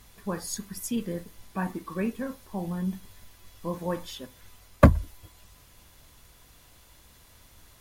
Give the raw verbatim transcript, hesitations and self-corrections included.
It was superseded by the Greater Poland Voivodeship.